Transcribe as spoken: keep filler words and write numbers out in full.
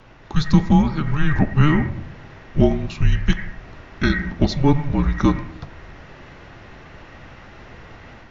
Christopher Henry Rothwell, Wang Sui Pick, and Osman Merican.